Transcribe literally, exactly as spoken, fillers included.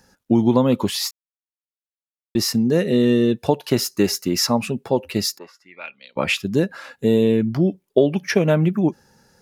uygulama ekosisteminde e, podcast desteği, Samsung Podcast desteği vermeye başladı. E, bu oldukça önemli bir